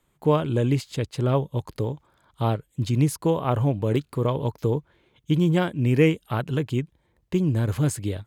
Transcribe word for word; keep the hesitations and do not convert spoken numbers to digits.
ᱠᱚᱣᱟᱜ ᱞᱟᱹᱞᱤᱥ ᱪᱟᱪᱟᱞᱟᱣ ᱚᱠᱛᱚ ᱟᱨ ᱡᱤᱱᱤᱥ ᱠᱚ ᱟᱨᱦᱚᱸ ᱵᱟᱹᱲᱤᱡ ᱠᱚᱨᱟᱣ ᱚᱠᱛᱚ ᱤᱧ ᱤᱧᱟᱹᱜ ᱱᱤᱨᱟᱹᱭ ᱟᱫ ᱞᱟᱹᱜᱤᱫ ᱛᱤᱧ ᱱᱟᱨᱵᱷᱟᱥ ᱜᱮᱭᱟ ᱾